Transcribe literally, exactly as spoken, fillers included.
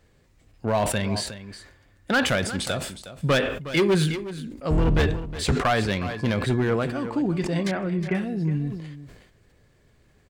raw things. Raw things. And I tried some stuff, but it was it was a little bit surprising, you know, because we were like, oh, cool, we get to hang out with these guys. And